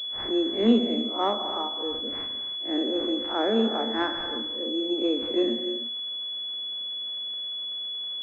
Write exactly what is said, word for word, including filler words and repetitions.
use anything off offers, and it was entirely by accident that we engaged in.